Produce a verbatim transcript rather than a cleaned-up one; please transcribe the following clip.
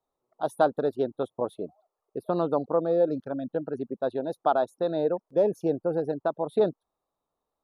hasta el trescientos por ciento. Esto nos da un promedio del incremento en precipitaciones para este enero del ciento sesenta por ciento.